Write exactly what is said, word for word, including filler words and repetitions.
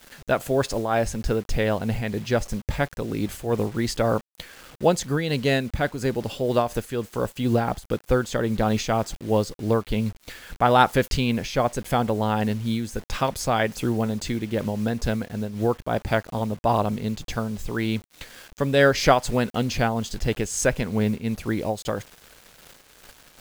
That forced Elias into the tail and handed Justin Peck the lead for the restart. Once green again, Peck was able to hold off the field for a few laps, but third starting Donny Schatz was lurking. By lap fifteen, Schatz had found a line, and he used the top side through one and two to get momentum, and then worked by Peck on the bottom into turn three. From there, Schatz went unchallenged to take his second win in three All-Star